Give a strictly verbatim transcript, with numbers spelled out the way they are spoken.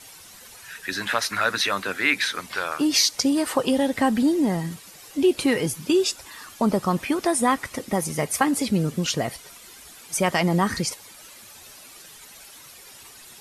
Wir sind fast ein halbes Jahr unterwegs und da... Äh ich stehe vor Ihrer Kabine. Die Tür ist dicht und der Computer sagt, dass sie seit zwanzig Minuten schläft. Sie hat eine Nachricht